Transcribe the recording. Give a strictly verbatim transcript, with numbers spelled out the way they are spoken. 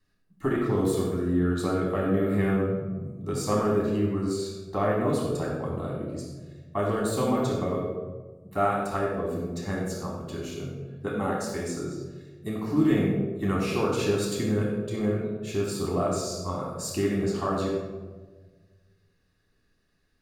Pretty close over the years. I I knew him the summer that he was diagnosed with type one diabetes. I learned so much about that type of intense competition that Max faces, including, you know, short shifts, two minute two minute shifts or less, uh, skating as hard as you